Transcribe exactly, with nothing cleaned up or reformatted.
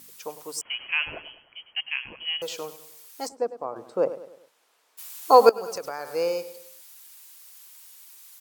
چون پوست شون مثل پالتوه. آب متبرک